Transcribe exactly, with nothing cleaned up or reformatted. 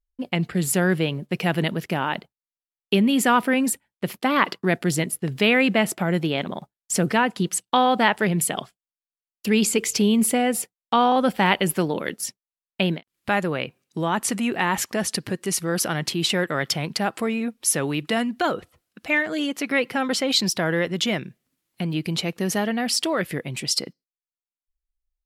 and preserving the covenant with God. In these offerings, the fat represents the very best part of the animal, so God keeps all that for himself. three sixteen says, "All the fat is the Lord's." Amen. By the way, lots of you asked us to put this verse on a t-shirt or a tank top for you, so we've done both. Apparently, it's a great conversation starter at the gym, and you can check those out in our store if you're interested.